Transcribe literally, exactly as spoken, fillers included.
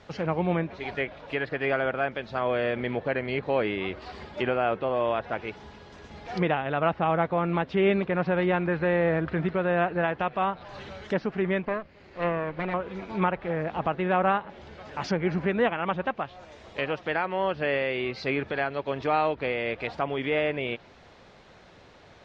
en algún momento. Si te quieres que te diga la verdad, he pensado en mi mujer, en mi hijo y, y lo he dado todo hasta aquí. Mira, el abrazo ahora con Machín, que no se veían desde el principio de la, de la etapa. Qué sufrimiento. Eh, bueno, Marc, eh, a partir de ahora a seguir sufriendo y a ganar más etapas. Eso esperamos, eh, y seguir peleando con Joao, que, que está muy bien y